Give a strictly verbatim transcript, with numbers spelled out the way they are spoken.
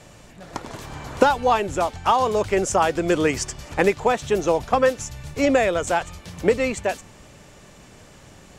That winds up our look inside the Middle East. Any questions or comments, email us at mideast at